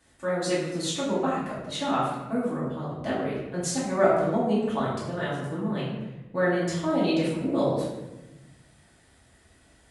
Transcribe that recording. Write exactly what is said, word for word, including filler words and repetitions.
for I was able to struggle back up the shaft, over a pile of debris, and stagger up the long incline to the mouth of the mine, where an entirely different world